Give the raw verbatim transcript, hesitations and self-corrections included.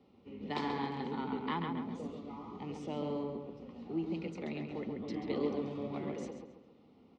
than uh, animals. And so we think it's very important to build a more